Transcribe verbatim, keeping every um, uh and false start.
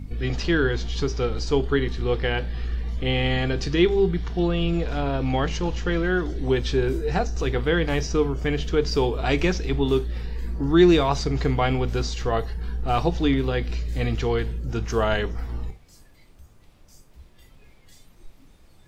the interior is just uh, so pretty to look at. And uh, today we'll be pulling a Marshall trailer, which is, it has like a very nice silver finish to it, so I guess it will look really awesome combined with this truck. Uh, hopefully you like and enjoyed the drive.